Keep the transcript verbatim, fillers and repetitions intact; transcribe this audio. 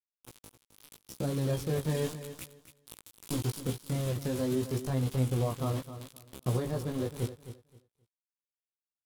Slightly less irritated. You just continue until I use this tiny thing to walk on it. My weight has been lifted.